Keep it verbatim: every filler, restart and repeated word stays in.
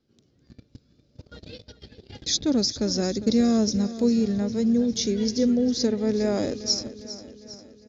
Что рассказать? Грязно, пыльно, вонючий, везде мусор валяется.